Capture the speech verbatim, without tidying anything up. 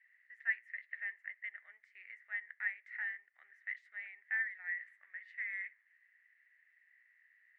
The light switch events I've been onto is when I turn on the switch to my own fairy lights on my tree.